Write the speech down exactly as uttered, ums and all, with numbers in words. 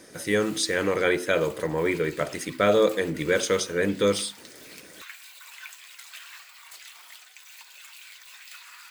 Se han organizado, promovido y participado en diversos eventos